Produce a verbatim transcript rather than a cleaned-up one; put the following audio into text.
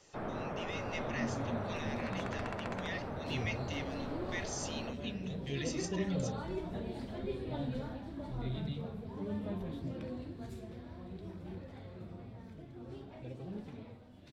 Non divenne presto una rarità di cui alcuni mettevano persino in dubbio l'esistenza.